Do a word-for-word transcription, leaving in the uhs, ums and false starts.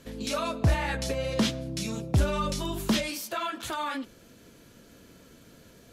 You're bad, babe. You double-faced on Tanya.